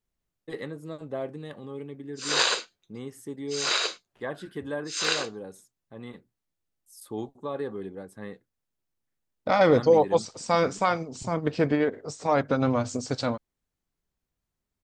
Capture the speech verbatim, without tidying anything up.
en azından derdi ne onu öğrenebilirdim. Ne hissediyor? Gerçi kedilerde şey var biraz. Hani soğuk var ya böyle biraz. Hani Ya evet, ben o, o bilirim. sen sen sen bir kediyi sahiplenemezsin, seçemezsin.